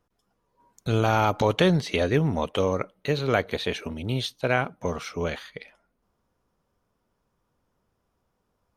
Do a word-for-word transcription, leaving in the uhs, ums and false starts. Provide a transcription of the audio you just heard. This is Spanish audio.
La potencia de un motor es la que se suministra por su eje.